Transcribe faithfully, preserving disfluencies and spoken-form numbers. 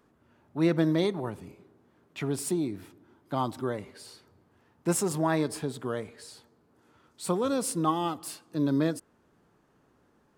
We have been made worthy to receive God's grace. This is why it's his grace. So let us not, in the midst